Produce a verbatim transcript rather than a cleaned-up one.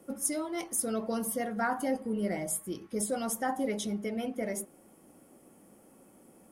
Della costruzione sono conservati alcuni resti, che sono stati recentemente restaurati.